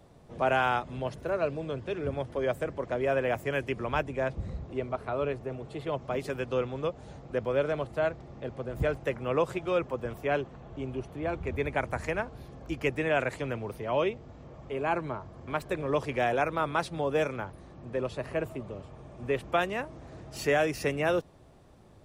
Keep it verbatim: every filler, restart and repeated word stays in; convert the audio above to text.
para mostrar al mundo entero, y lo hemos podido hacer porque había delegaciones diplomáticas y embajadores de muchísimos países de todo el mundo, de poder demostrar el potencial tecnológico, el potencial industrial que tiene Cartagena y que tiene la región de Murcia. Hoy, el arma más tecnológica, el arma más moderna de los ejércitos de España se ha diseñado